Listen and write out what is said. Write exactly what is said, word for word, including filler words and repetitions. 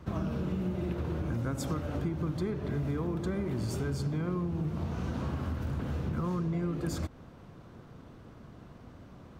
And that's what people did in the old days. There's no, no new disc.